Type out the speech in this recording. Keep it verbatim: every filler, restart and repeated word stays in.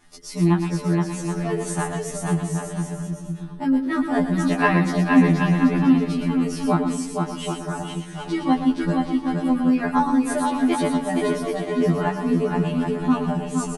Soon afterwards, I would not let Mister Ireton continue to his once once do what he could, for we are all in such a fidget that it is to do I really need the compass.